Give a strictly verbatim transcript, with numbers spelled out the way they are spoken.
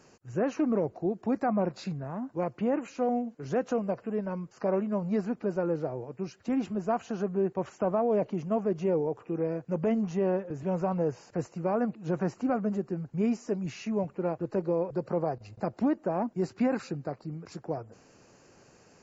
W zeszłym roku płyta Marcina była pierwszą rzeczą, na której nam z Karoliną niezwykle zależało. Otóż chcieliśmy zawsze, żeby powstawało jakieś nowe dzieło, które no, będzie związane z festiwalem, że festiwal będzie tym miejscem i siłą, która do tego doprowadzi. Ta płyta jest pierwszym takim przykładem.